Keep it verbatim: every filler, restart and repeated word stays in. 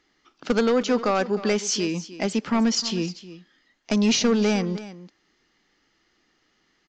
For the Lord your God will bless you, as he promised you, and you shall lend,